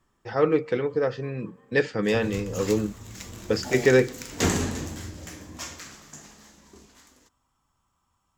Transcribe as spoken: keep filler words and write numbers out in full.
يحاولوا يتكلموا كده عشان نفهم يعني أظن. بس كده كده